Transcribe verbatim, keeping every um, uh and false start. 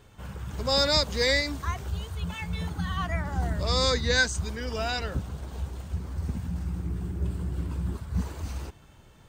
Come on up, Jane. I'm using our new ladder. Oh, yes, the new ladder.